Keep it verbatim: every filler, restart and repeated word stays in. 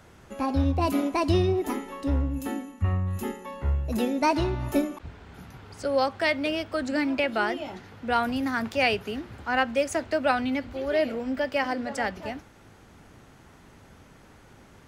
バドゥバドゥバドゥバドゥドゥバドゥ। So walk करने के कुछ घंटे बाद ब्राउनी नहा के आई थी और आप देख सकते हो ब्राउनी ने पूरे रूम का क्या हाल मचा दिया।